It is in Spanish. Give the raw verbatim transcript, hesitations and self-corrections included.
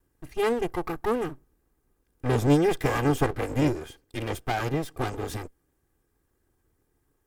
Oficial de Coca-Cola. Los niños quedaron sorprendidos y los padres cuando se